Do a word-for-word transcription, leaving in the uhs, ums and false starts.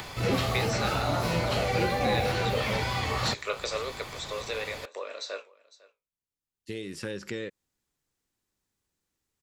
piensa sí, creo que es algo que pues todos deberían de poder hacer. Sí, sabes que